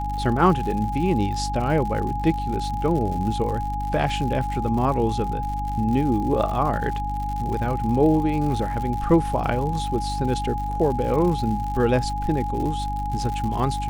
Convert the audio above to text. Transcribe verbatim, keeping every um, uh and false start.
are mounted in Viennese style by ridiculous domes or fashioned after the models of the new art, without moldings or having profiles with sinister corbels and burlesque pinnacles and such monster